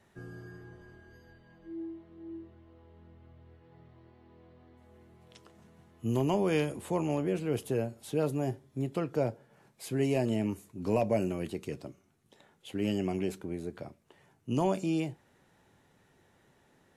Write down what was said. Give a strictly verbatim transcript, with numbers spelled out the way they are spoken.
Но новые формулы вежливости связаны не только с влиянием глобального этикета, с влиянием английского языка, но и